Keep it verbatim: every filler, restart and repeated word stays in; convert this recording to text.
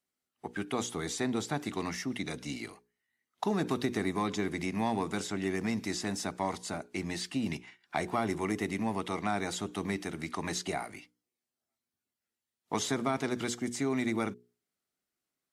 O piuttosto, essendo stati conosciuti da Dio, come potete rivolgervi di nuovo verso gli elementi senza forza e meschini, ai quali volete di nuovo tornare a sottomettervi come schiavi? Osservate le prescrizioni riguardanti